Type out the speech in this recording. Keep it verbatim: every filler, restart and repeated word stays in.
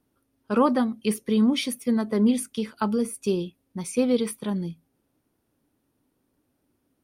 Родом из преимущественно тамильских областей на севере страны.